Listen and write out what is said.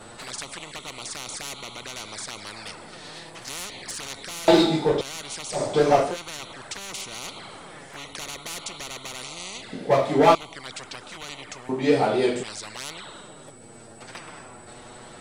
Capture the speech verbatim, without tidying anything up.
tunasafiri mpaka masaa saba badala ya masaa manne. Je, serikali iko tayari sasa kutenga fedha ya kutosha kuikarabati barabara hii kwa kiwango kinachotakiwa ili turudie hali yetu ya zamani?